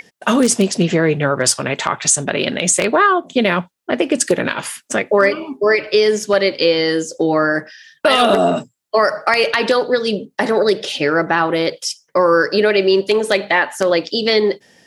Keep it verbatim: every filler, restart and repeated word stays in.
always makes me very nervous when I talk to somebody and they say, well, you know, I think it's good enough. It's like, or it, or it is what it is, or, I don't, or I, I don't really, I don't really care about it, or, you know what I mean? Things like that. So like, even